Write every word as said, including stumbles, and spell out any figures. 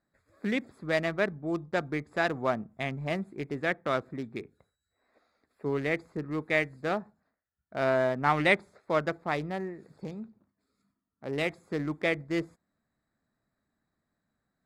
Flips whenever both the bits are one, and hence it is a Toffoli gate. So let's look at the uh, now let's for the final thing uh, let's look at this